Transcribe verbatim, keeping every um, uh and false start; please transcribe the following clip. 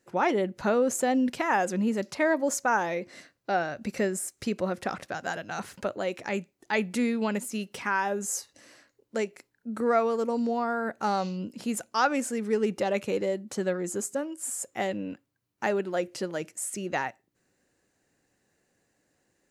why did Poe send Kaz when he's a terrible spy? Uh, because people have talked about that enough. But like, I, I do want to see Kaz like grow a little more. Um, he's obviously really dedicated to the Resistance, and I would like to like see that